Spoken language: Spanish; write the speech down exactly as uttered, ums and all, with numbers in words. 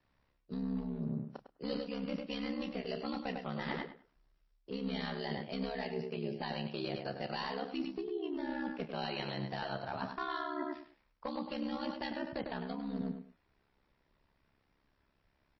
Mm, los clientes tienen mi teléfono personal y me hablan en horarios que ellos saben que ya está cerrada la oficina, que todavía no he entrado a trabajar, como que no están respetando mucho